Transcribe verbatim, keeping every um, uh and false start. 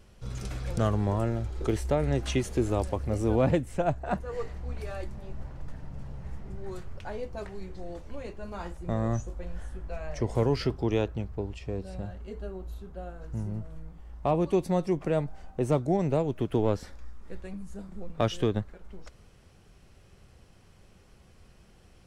Нормально. Кристальный чистый запах называется. Это вот курятник. Вот. А это выгул. Ну, это на зиму, а -а. чтобы они сюда. Что, хороший курятник получается. Да, это вот сюда зимой. Угу. А вы тут, смотрю, прям загон, да, вот тут у вас? Это не загон. А это что это? Картошка.